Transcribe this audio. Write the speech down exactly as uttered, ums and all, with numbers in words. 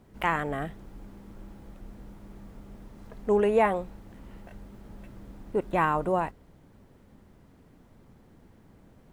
การนะรู้หรือยังหยุดยาวด้วย